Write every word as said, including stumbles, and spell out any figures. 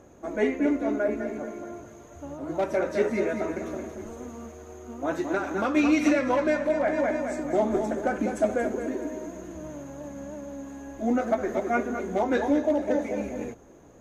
Apa itu kan lain lagi? Baca cerita ni. Macam mami ini je mami apa? Mami cakap kita sampai. Una kape tokan mami tu kau kopi.